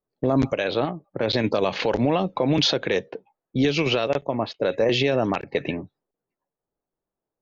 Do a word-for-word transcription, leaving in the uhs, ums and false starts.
L'empresa presenta la fórmula com un secret i és usada com a estratègia de màrqueting.